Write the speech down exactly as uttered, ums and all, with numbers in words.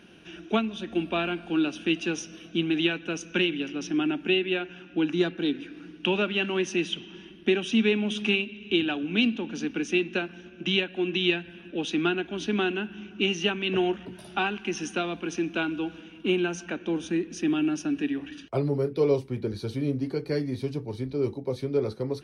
cuando se comparan con las fechas inmediatas previas, la semana previa o el día previo. Todavía no es eso, pero sí vemos que el aumento que se presenta día con día o semana con semana es ya menor al que se estaba presentando en las catorce semanas anteriores. Al momento, la hospitalización indica que hay dieciocho por ciento de ocupación de las camas